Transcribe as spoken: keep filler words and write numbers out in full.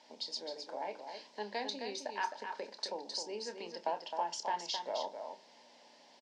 which is really great. And I'm going to use the Apply Quick tools. These have been developed by a Spanish girl.